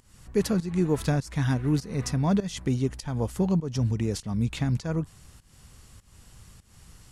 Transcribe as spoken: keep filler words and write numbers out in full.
به تازگی گفته است که هر روز اعتمادش به یک توافق با جمهوری اسلامی کمتر و